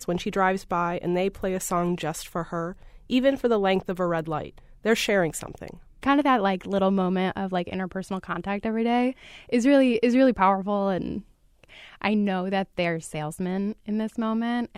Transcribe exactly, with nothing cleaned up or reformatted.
when she drives by and they play a song just for her, even for the length of a red light. They're sharing something. Kind of that like little moment of like interpersonal contact every day is really is really powerful. And I know that they're salesmen in this moment.